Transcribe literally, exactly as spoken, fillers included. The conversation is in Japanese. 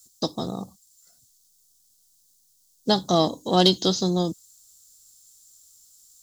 たかな。なんか割とその